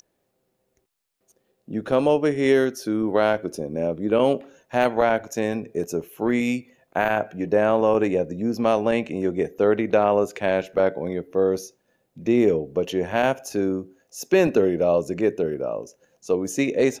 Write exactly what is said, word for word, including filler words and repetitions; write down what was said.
You come over here to Rakuten. Now, if you don't have Rakuten, it's a free app. You download it. You have to use my link, and you'll get thirty dollars cash back on your first deal. But you have to spend thirty dollars to get thirty dollars. So we see Ace